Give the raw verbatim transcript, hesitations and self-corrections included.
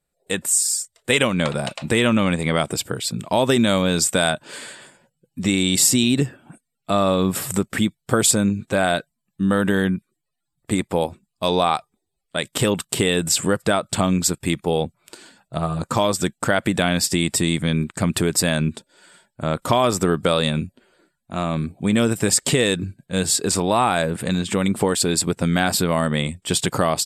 it's they don't know that. They don't know anything about this person. All they know is that the seed of the pe- person that murdered people a lot, like killed kids, ripped out tongues of people, uh, caused the crappy dynasty to even come to its end, uh, caused the rebellion. Um, we know that this kid is, is alive and is joining forces with a massive army just across